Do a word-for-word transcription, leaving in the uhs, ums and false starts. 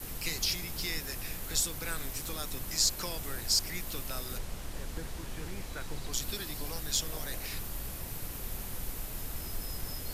che ci richiede questo brano intitolato Discover, scritto dal percussionista, compositore di colonne sonore